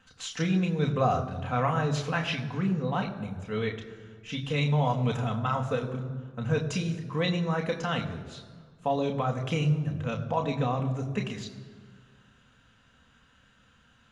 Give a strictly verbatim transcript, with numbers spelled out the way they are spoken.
streaming with blood and her eyes flashing green lightning through it. She came on with her mouth open and her teeth grinning like a tiger's, followed by the king and her bodyguard of the thickest.